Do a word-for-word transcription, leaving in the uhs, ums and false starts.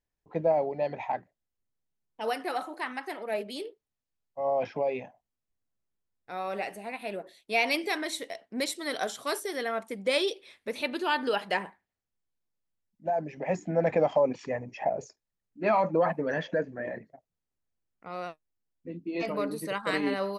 وكده ونعمل حاجة. هو انت واخوك عامه قريبين؟ اه شوية. اه لا دي حاجه حلوه، يعني انت مش مش من الاشخاص اللي لما بتتضايق بتحب تقعد لوحدها. لا مش بحس ان انا كده خالص، يعني مش حاسس ليه اقعد لوحدي، ملهاش لازمة يعني. اه انت ايه؟ طيب برضو انت الصراحه تختاري انا ايه؟ لو